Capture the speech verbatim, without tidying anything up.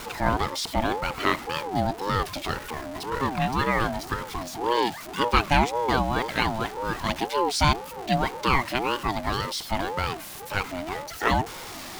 Girl, that was spit on by Pac-Man. We would love to talk to her. It's broken. We don't understand this way. I thought there was no one I wouldn't like if you said you went dark and I really spit on by Pac-Man.